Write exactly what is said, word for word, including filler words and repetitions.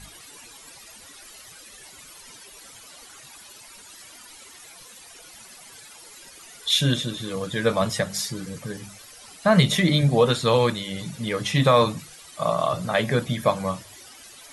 是是是，我觉得蛮想试的。对，那你去英国的时候，你你有去到呃哪一个地方吗？